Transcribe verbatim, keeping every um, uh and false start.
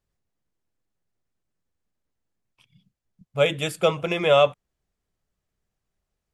भाई जिस कंपनी में आप